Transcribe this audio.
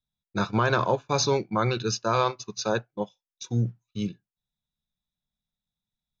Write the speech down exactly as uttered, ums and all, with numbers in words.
Nach meiner Auffassung mangelt es daran zurzeit noch zu viel.